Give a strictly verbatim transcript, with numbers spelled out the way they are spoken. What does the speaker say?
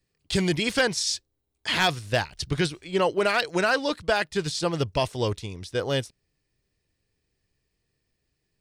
Can the defense have that? Because, you know, when I when I look back to the, some of the Buffalo teams that Lance